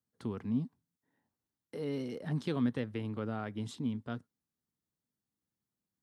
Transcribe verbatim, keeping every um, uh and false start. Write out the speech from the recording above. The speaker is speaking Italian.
turni. E anch'io come te vengo da Genshin Impact